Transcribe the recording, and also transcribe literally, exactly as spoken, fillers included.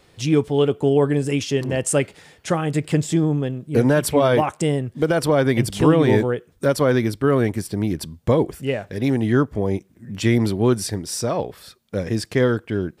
geopolitical organization that's like trying to consume and, you know, and that's why locked in. But that's why I think it's brilliant. Over it. That's why I think it's brilliant, because to me it's both. Yeah. And even to your point, James Woods himself, uh, his character